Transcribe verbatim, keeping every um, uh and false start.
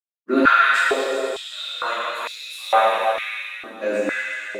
As